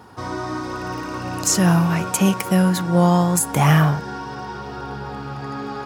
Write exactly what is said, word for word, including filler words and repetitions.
So I take those walls down